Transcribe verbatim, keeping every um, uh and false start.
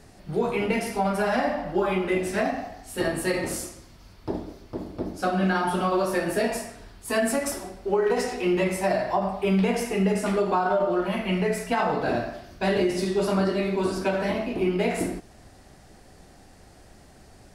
वो इंडेक्स कौन सा है? वो इंडेक्स है सेंसेक्स। सबने नाम सुना होगा सेंसेक्स। सेंसेक्स ओल्डेस्ट इंडेक्स है। अब इंडेक्स इंडेक्स हम लोग बार बार बोल रहे हैं, इंडेक्स क्या होता है? पहले इस चीज को समझने की कोशिश करते हैं कि इंडेक्स